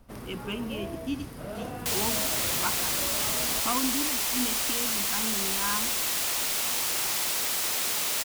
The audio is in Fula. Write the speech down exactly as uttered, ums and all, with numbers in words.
e bangeeji ɗiɗi ɗi wowi baka fawndiri ina keewi banggue ñaama